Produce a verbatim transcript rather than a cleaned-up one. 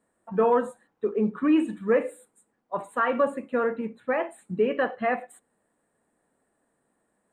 doors to increased risks of cybersecurity threats, data thefts,